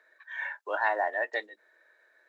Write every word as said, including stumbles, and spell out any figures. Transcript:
Bữa hai là nói trên